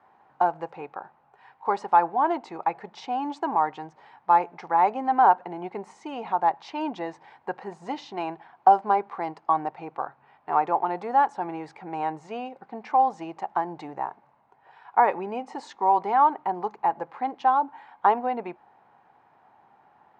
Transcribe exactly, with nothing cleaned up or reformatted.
of the paper. Of course, if I wanted to, I could change the margins by dragging them up, and then you can see how that changes the positioning of my print on the paper. Now, I don't want to do that, so I'm going to use Command Z or Control Z to undo that. All right, we need to scroll down and look at the print job. I'm going to be